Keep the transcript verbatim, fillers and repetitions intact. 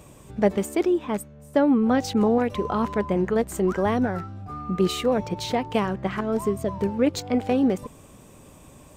But the city has so much more to offer than glitz and glamour. Be sure to check out the houses of the rich and famous.